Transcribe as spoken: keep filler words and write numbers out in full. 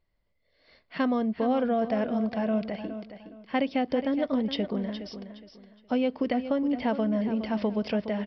همان بار را در آن قرار دهید. حرکت دادن آن چگونه است؟ آیا کودکان می توانند این تفاوت را درک